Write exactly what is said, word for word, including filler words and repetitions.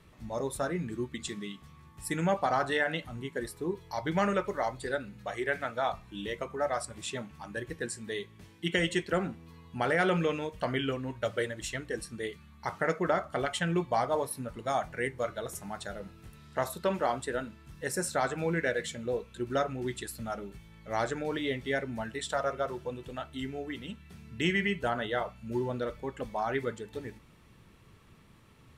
మరోసారి నిరూపించింది. సినిమా పరాజయాన్ని అంగీకరిస్తూ అభిమానులకు రామ్ చరణ్ బహిరంగంగా లేఖ కూడా రాసిన విషయం అందరికీ తెలిసిందే. ఇక ఈ చిత్రం మలయాళంలోనూ తమిళ్లోనూ డబ్ అయిన విషయం తెలిసిందే. అక్కడ కూడా కలెక్షన్లు బాగా వస్తున్నట్లుగా ట్రేడ్ వర్గాల సమాచారం. ప్రస్తుతం రామ్ చరణ్ ఎస్ఎస్ రాజమౌళి డైరెక్షన్ లో త్రిబుల్ ఆర్ మూవీ చేస్తున్నారు. రాజమౌళి ఎన్టీఆర్ మల్టీ స్టారర్ గా రూపొందుతున్న ఈ మూవీని డివివి దానయ్య మూడు వందల కోట్ల భారీ బడ్జెట్ తో